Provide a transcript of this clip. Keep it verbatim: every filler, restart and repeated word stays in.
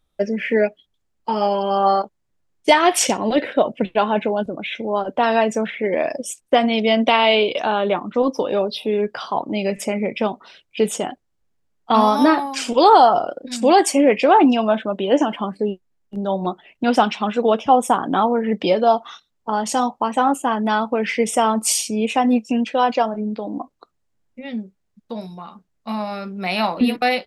就是呃加强的课，不知道它中文怎么说，大概就是在那边待呃两周左右去考那个潜水证之前。呃，那哦，除了除嗯。了潜水之外，你有没有什么别的想尝试运动吗？你有想尝试过跳伞呐、或者是别的，呃，像滑翔伞呐、或者是像骑山地自行车啊这样的运动吗？运动吗？呃，没有，因嗯为